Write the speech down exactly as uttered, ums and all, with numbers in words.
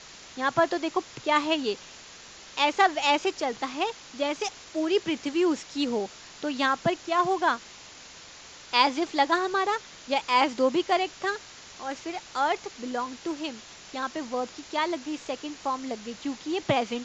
यहाँ पर तो देखो क्या है, ये ऐसा ऐसे चलता है जैसे पूरी पृथ्वी उसकी हो। तो यहाँ पर क्या होगा, एज इफ लगा हमारा, या एज दो भी करेक्ट था, और फिर अर्थ बिलोंग टू हिम। यहाँ पे वर्ब की क्या लग गई, सेकंड फॉर्म लग गई, क्योंकि ये प्रेजेंट